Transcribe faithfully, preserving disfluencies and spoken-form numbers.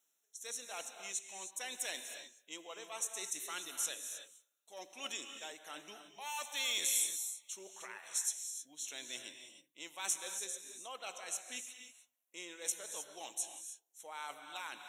stating that he is contented in whatever state he found himself, concluding that he can do all things through Christ who strengthens him. In verse eleven it says, not that I speak in respect of want, for I have learned